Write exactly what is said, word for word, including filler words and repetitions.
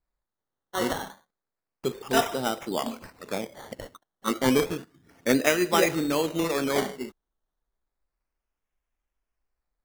supposed oh. to have two hours, okay? Um, and this is, and everybody yeah. who knows me or knows